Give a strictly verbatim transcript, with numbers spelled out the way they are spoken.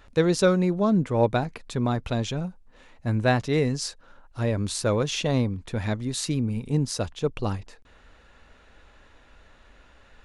There is only one drawback to my pleasure, and that is, I am so ashamed to have you see me in such a plight.